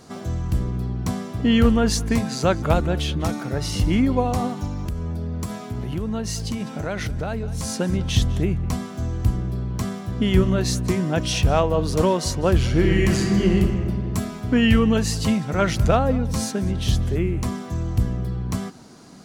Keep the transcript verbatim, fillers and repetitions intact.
Юность, ты загадочно красива, в юности рождаются мечты. Юность, ты начало взрослой жизни, в юности рождаются мечты.